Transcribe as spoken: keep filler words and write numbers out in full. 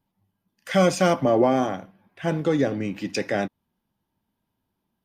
ข้าทราบมาว่าท่านก็ยังมีกิจการ